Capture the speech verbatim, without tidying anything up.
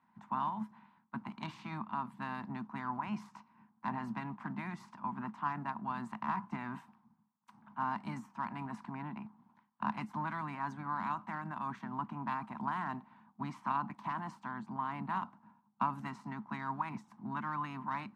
twelve, but the issue of the nuclear waste that has been produced over the time that was active uh, is threatening this community. Uh, it's literally, as we were out there in the ocean looking back at land, we saw the canisters lined up of this nuclear waste, literally right